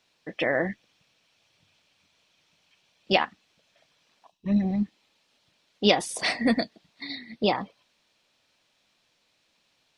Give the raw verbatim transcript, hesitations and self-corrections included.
character. Yeah. Hmm. Yes. Yeah.